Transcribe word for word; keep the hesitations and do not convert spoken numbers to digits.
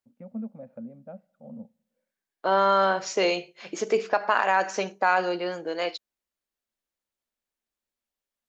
Porque eu, quando eu começo a ler, me dá sono. Ah, sei. E você tem que ficar parado, sentado, olhando, né?